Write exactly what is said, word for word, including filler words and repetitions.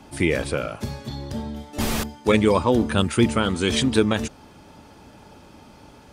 Theater. When your whole country transitioned to metro